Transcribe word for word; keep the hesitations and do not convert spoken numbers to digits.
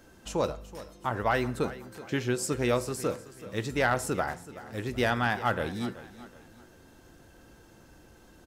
硕的，二十八英寸，支持 四 K 一四四 H D R 四百 H D M I 二点一